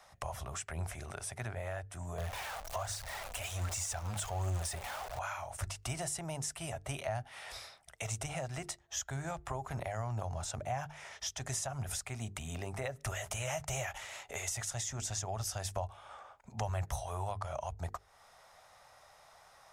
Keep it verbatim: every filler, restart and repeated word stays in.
Buffalo Springfield, og så kan det være, at du øh, også kan hive de samme tråde og sige, wow, fordi det, der simpelthen sker, det er, at i det her lidt skøre Broken Arrow-nummer, som er stykket sammen af forskellige dele, det er, det er der øh, seksogtres, syvogtres, otteogtres, hvor, hvor man prøver at gøre op med